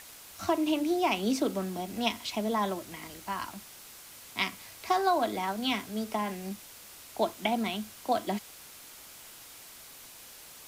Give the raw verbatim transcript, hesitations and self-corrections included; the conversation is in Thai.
คอนเทนต์ที่ใหญ่ที่สุดบนเว็บเนี่ยใช้เวลาโหลดนานหรือเปล่าอ่ะถ้าโหลดแล้วเนี่ยมีการกดได้ไหมกดแล้ว